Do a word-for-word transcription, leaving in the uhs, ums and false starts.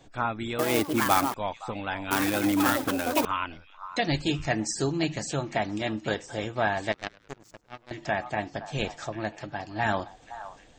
ข่าว วี โอ เอ ที่บางกอกส่งรายงานเรื่องนี้มาเสนอผ่านเจ้าหน้าที่ขั้นสูงในกระทรวงการเงินเปิดเผยว่าระดับผู้สภาพเงินตราต่างประเทศของรัฐบาลลาว